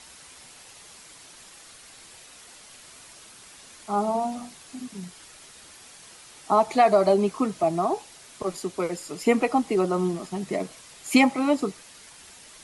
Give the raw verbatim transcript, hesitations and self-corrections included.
Ah, ah, claro, ahora es mi culpa, ¿no? Por supuesto. Siempre contigo es lo mismo, Santiago. Siempre resulta.